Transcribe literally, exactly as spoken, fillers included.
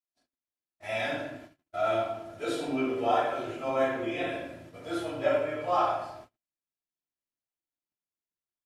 And uh, this one wouldn't apply because there's no equity in it. But this one definitely applies.